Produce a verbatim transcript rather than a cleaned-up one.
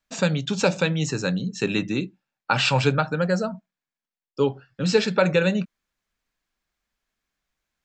famille, toute sa famille et ses amis, c'est de l'aider à changer de marque de magasin. Donc, même s'il n'achète pas le galvanique,